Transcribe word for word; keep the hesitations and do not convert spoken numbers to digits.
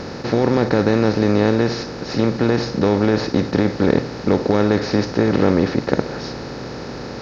Forma cadenas lineales simples, dobles y triple, lo cual existe ramificadas.